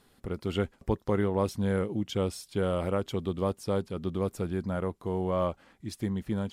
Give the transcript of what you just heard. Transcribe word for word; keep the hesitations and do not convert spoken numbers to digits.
pretože podporil vlastne účasť hráčov do dvadsať a do dvadsaťjeden rokov a istými finančnými